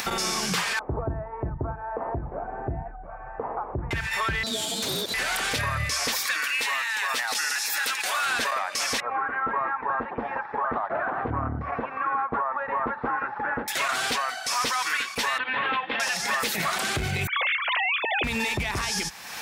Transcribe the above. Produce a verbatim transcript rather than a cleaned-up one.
Nigga, how you